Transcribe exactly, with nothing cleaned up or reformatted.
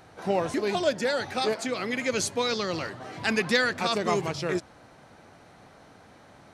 Of course. You pull a Derek Hough yeah. too. I'm going to give a spoiler alert. And the Derek Hough move is